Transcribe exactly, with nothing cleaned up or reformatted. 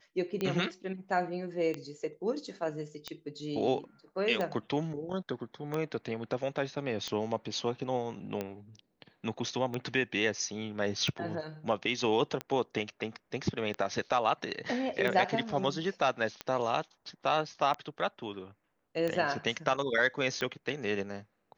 E eu queria muito Uhum. experimentar vinho verde. Você curte fazer esse tipo Pô, de, de eu coisa? curto muito, eu curto muito, eu tenho muita vontade também. Eu sou uma pessoa que não, não, não costuma muito beber assim, mas tipo, Aham. uma vez ou outra, pô, tem que, tem, que- tem que experimentar. Você tá lá, te- É, é, é aquele famoso exatamente. ditado, né? Você tá lá, você tá, você tá apto pra tudo. Tem, você tem que Exato. estar no lugar e conhecer o que tem nele, né?